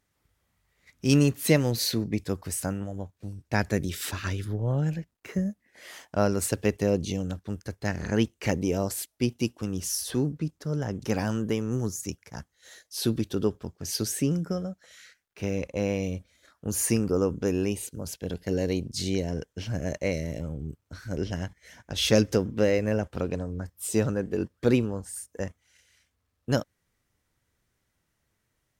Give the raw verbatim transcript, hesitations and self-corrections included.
Iniziamo subito questa nuova puntata di Firework. Uh, lo sapete, oggi è una puntata ricca di ospiti, quindi subito la grande musica. Subito dopo questo singolo, che è un singolo bellissimo, spero che la regia l- è un- la- ha scelto bene la programmazione del primo... s- eh, no,